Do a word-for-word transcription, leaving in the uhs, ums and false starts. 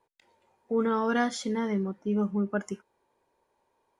Una obra llena de motivos muy particulares.